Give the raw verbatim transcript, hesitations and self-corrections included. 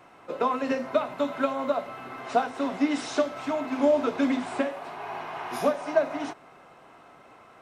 Dans l'Eden Park d'Auckland, face au vice-champion du monde deux mille sept, voici l'affiche.